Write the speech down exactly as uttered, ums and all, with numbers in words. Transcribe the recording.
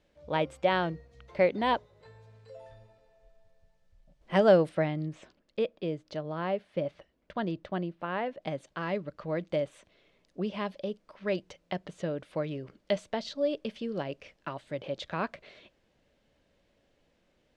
Lights down, curtain up. Hello, friends. It is July fifth, twenty twenty-five, as I record this. We have a great episode for you, especially if you like Alfred Hitchcock.